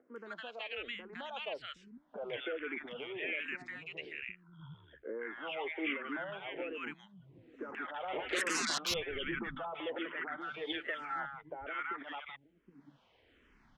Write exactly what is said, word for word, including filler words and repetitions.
Καλημέρα σας. Καλησπέρα και τη χωρί. Ζούμε τι λέμε. Και από τη χαρά θα θέλω να σας γιατί το τάμπλο έχουμε καθαρίσει εμείς τα ράτσια για να